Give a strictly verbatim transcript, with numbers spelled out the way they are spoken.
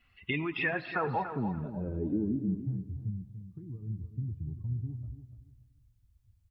in which, as so often, uh, you're reading characters pretty well indistinguishable from his author.